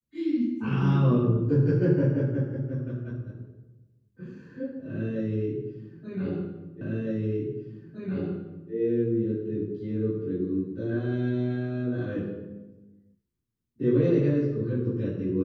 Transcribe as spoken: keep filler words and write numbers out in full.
Sí. Au. Ay, Muy a bien, ay, muy a bien. ver, yo te quiero preguntar, a ver, te voy a dejar escoger tu categoría.